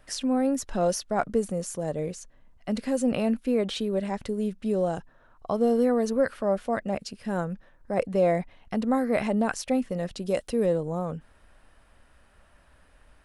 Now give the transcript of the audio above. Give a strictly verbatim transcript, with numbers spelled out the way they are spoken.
Next morning's post brought business letters, and Cousin Ann feared she would have to leave Beulah, although there was work for a fortnight to come, right there, and Margaret had not strength enough to get through it alone.